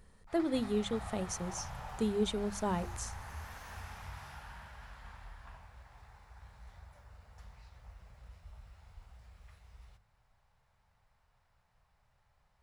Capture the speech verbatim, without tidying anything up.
There were the usual faces, the usual sights.